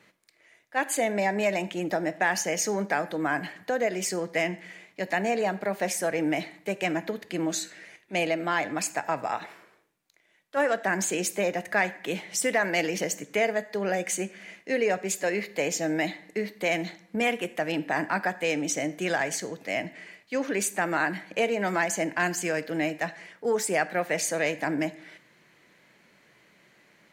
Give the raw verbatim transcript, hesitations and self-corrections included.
Katseemme ja mielenkiintomme pääsee suuntautumaan todellisuuteen, jota neljän professorimme tekemä tutkimus meille maailmasta avaa. Toivotan siis teidät kaikki sydämellisesti tervetulleiksi yliopistoyhteisömme yhteen merkittävimpään akateemiseen tilaisuuteen juhlistamaan erinomaisen ansioituneita uusia professoreitamme